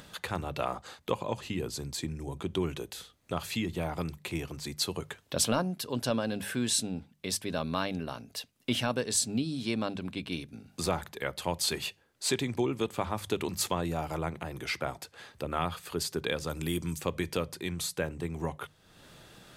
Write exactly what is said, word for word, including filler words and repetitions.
Kanada. Doch auch hier sind sie nur geduldet. Nach vier Jahren kehren sie zurück. Das Land unter meinen Füßen ist wieder mein Land. Ich habe es nie jemandem gegeben, sagt er trotzig. Sitting Bull wird verhaftet und zwei Jahre lang eingesperrt. Danach fristet er sein Leben verbittert im Standing Rock